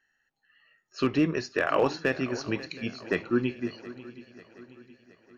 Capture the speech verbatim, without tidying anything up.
Zudem ist er auswärtiges Mitglied der Kgl.